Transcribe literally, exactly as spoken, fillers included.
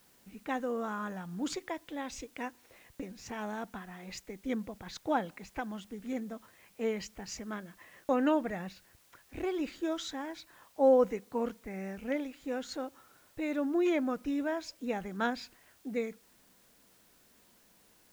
Dedicado a la música clásica pensada para este tiempo pascual que estamos viviendo esta semana, con obras religiosas o de corte religioso, pero muy emotivas y además de